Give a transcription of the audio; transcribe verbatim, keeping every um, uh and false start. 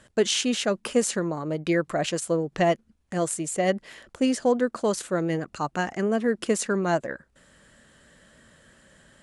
but she shall kiss her mamma, dear precious little pet," Elsie said. "Please hold her close for a minute, Papa, and let her kiss her mother."